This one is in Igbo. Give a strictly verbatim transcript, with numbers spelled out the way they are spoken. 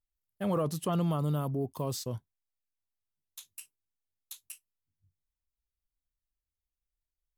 E nwere ọtụtụ anụmanụ na-agba oke ọsọ.